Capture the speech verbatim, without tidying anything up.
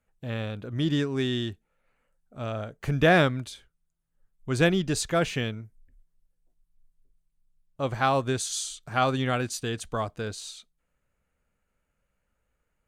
and immediately uh, condemned was any discussion of how this, how the United States brought this